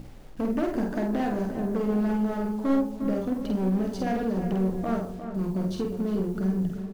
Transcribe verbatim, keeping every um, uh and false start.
Rebecca Kadaga obedo langolo kop dok otingo macalo ladong ot woko cik me Uganda.